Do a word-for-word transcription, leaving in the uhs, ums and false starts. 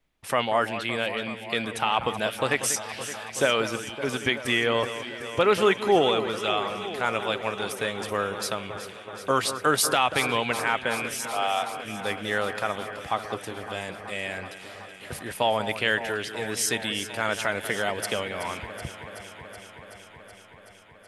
from Argentina in, in the top of Netflix. So it was, a, it was a big deal. But it was really cool. It was um, kind of like one of those things where some earth, earth-stopping moment happens, uh, like near like kind of an apocalyptic event, and you're following the characters in the city, kind of trying to figure out what's going on.